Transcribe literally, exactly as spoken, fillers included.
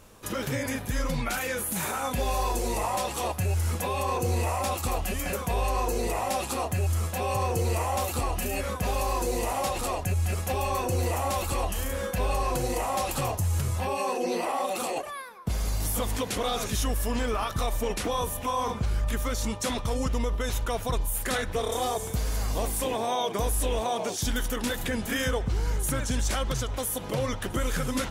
باغيين يديروا معايا الزحامة والعاقة اه والعاقة اه والعاقة اه والعاقة اه والعاقة اه والعاقة اه والعاقة اه والعاقة. صفت البراج كيشوفوني العقاف والباسطان، كيفاش انت مقود وما بينش كافرد سكاي دراب. هصل هاد هصل هاد هادشي اللي في دربنا كنديرو، ساجين شحال باش يتصبعو الكبير خدمة